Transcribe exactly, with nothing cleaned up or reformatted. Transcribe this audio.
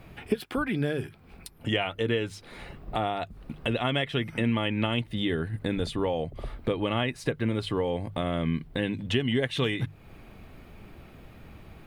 It's pretty new. Yeah, it is. Uh, I'm actually in my ninth year in this role, but when I stepped into this role, um, and Jim, you actually